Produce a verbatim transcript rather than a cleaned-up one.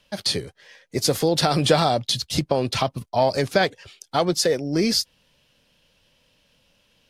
have to. It's a full-time job to keep on top of all. In fact, I would say at least